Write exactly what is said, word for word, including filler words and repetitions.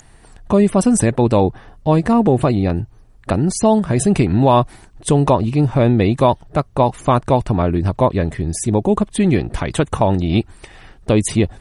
據法新社報道，外交部發言人耿桑喺星期五話，中國已經向美國、德國、法國同埋聯合國人權事務高級專員提出抗議。對此，